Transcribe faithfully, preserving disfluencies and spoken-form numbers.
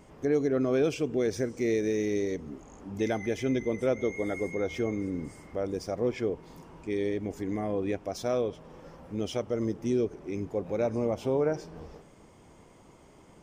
Creo que lo novedoso puede ser que de, de la ampliación de contrato con la Corporación para el Desarrollo que hemos firmado días pasados, nos ha permitido incorporar nuevas obras